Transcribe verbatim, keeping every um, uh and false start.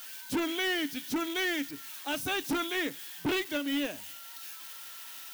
Chun-Li, Chun-Li. I say Chun-Li, bring them here.